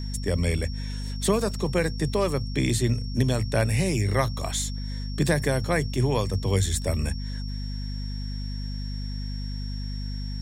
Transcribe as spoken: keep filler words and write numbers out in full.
meille. Soitatko Pertti toivebiisin nimeltään Hei rakas? Pitäkää kaikki huolta toisistanne.